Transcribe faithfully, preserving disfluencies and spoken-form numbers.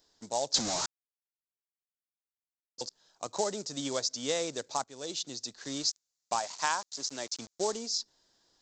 in Baltimore. According to the U S D A, their population has decreased by half since the nineteen forties.